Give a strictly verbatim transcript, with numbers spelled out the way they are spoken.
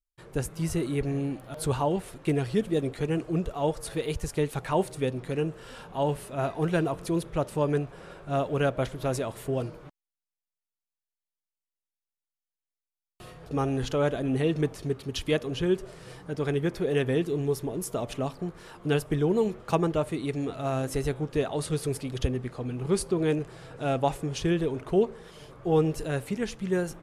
dass diese eben zuhauf generiert werden können und auch für echtes Geld verkauft werden können auf äh, Online-Auktionsplattformen äh, oder beispielsweise auch Foren. Man steuert einen Held mit, mit, mit Schwert und Schild äh, durch eine virtuelle Welt und muss Monster abschlachten. Und als Belohnung kann man dafür eben äh, sehr, sehr gute Ausrüstungsgegenstände bekommen. Rüstungen, äh, Waffen, Schilde und Co. Und äh, viele Spieler